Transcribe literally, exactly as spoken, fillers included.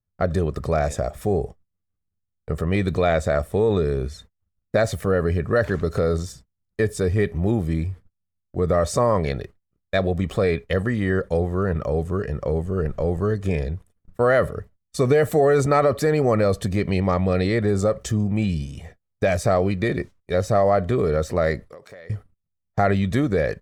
I deal with the glass half full. And for me, the glass half full is that's a forever hit record because it's a hit movie with our song in it that will be played every year over and over and over and over again forever. So therefore, it's not up to anyone else to get me my money. It is up to me. That's how we did it. That's how I do it. That's like, okay, how do you do that?